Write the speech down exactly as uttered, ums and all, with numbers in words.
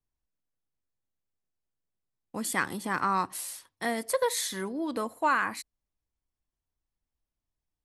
我想一下啊，呃，这个食物的话。